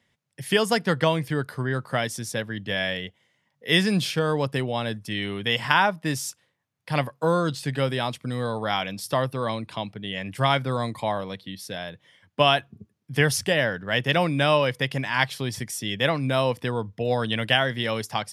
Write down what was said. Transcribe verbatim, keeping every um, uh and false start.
It feels like they're going through a career crisis every day. Isn't sure what they want to do. They have this kind of urge to go the entrepreneurial route and start their own company and drive their own car, like you said. But they're scared, right? They don't know if they can actually succeed. They don't know if they were born. You know, Gary Vee always talks